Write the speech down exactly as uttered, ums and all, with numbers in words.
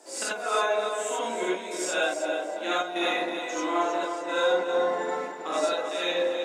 Seferin son günü ise yani Cumartesi